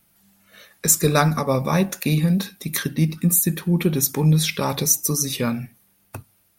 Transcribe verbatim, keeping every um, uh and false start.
Es gelang aber weitgehend, die Kreditinstitute des Bundesstaates zu sichern.